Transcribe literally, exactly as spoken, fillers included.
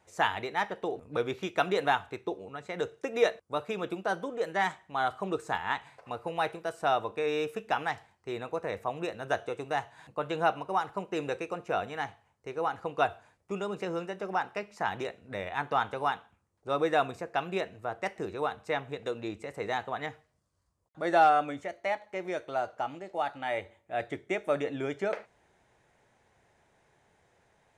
xả điện áp cho tụ, bởi vì khi cắm điện vào thì tụ nó sẽ được tích điện, và khi mà chúng ta rút điện ra mà không được xả, mà không may chúng ta sờ vào cái phích cắm này thì nó có thể phóng điện, nó giật cho chúng ta. Còn trường hợp mà các bạn không tìm được cái con trở như này thì các bạn không cần. Chút nữa mình sẽ hướng dẫn cho các bạn cách xả điện để an toàn cho các bạn. Rồi bây giờ mình sẽ cắm điện và test thử cho các bạn xem hiện tượng gì sẽ xảy ra các bạn nhé. Bây giờ mình sẽ test cái việc là cắm cái quạt này uh, trực tiếp vào điện lưới trước.